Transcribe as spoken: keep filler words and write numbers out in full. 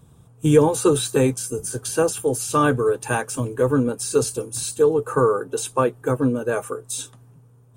He also states that successful cyber attacks on government systems still occur despite government efforts.